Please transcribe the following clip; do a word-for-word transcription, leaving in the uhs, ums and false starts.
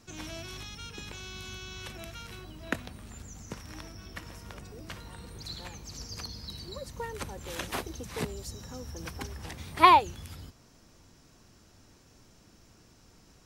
What's Grandpa doing? I think he's bringing you some coal from the bunker. Hey!